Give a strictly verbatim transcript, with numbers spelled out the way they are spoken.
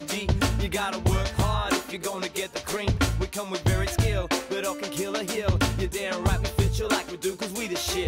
G, you gotta work hard if you're gonna get the cream. We come with varied skill, but all can kill or heal. You're damn right, we fit you like we do, cause we the shit.